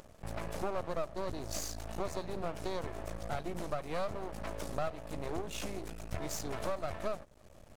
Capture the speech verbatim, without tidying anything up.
Colaboradores: Roselino Antero, Aline Mariano, Mari Kineuchi e Silvana Campos.